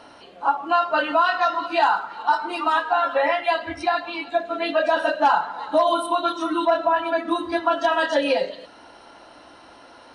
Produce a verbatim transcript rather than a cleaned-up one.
अपना परिवार का मुखिया अपनी माता बहन या बिटिया की इज्जत को नहीं बचा सकता तो उसको तो चुल्लू भर पानी में डूब के मर जाना चाहिए।